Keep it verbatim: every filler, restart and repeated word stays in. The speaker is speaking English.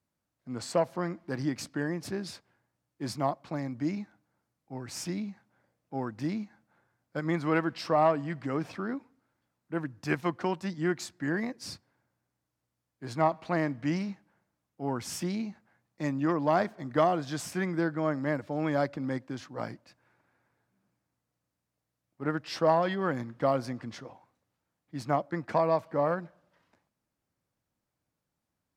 And the suffering that he experiences is not plan B or C or D. That means whatever trial you go through, whatever difficulty you experience, is not plan B or C in your life. And God is just sitting there going, man, if only I can make this right. Whatever trial you are in, God is in control. He's not been caught off guard.